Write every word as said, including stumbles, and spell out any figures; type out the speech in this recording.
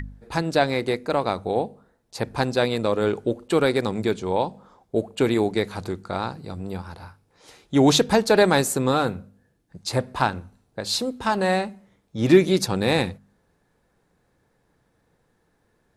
판장에게 끌어가고 재판장이 너를 옥졸에게 넘겨주어 옥졸이 옥에 가둘까 염려하라. 이 오십팔 절의 말씀은 재판, 그러니까 심판에 이르기 전에